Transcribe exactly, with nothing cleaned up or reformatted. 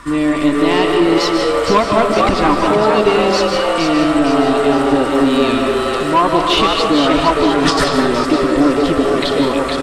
there, and that is partly because how cold it is, and, uh, and the, the uh, marble chips there are helping us to uh, get the board to keep it exposed.